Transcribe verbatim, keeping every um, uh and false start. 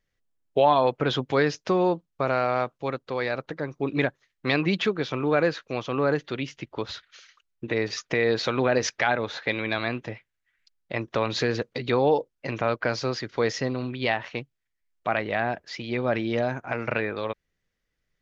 Wow, presupuesto para Puerto Vallarta, Cancún. Mira, me han dicho que son lugares, como son lugares turísticos, de este, son lugares caros, genuinamente. Entonces, yo, en dado caso, si fuese en un viaje para allá, sí llevaría alrededor